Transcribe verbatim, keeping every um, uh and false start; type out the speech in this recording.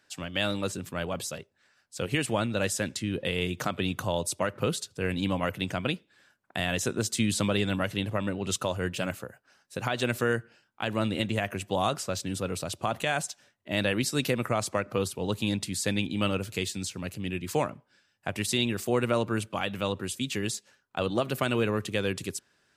for my mailing list and for my website. So here's one that I sent to a company called SparkPost. They're an email marketing company. And I sent this to somebody in their marketing department. We'll just call her Jennifer. I said, hi, Jennifer. I run the Indie Hackers blog slash newsletter slash podcast. And I recently came across SparkPost while looking into sending email notifications for my community forum. After seeing your for developers by developers features, I would love to find a way to work together to get